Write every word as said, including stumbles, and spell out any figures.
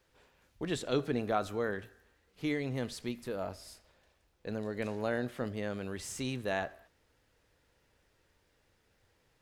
We're just opening God's word, hearing him speak to us, and then we're going to learn from him and receive that